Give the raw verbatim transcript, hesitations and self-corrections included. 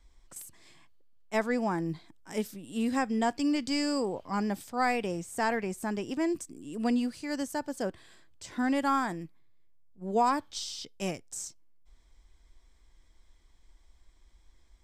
Everyone, if you have nothing to do on a Friday, Saturday, Sunday, even t- when you hear this episode, turn it on. Watch it.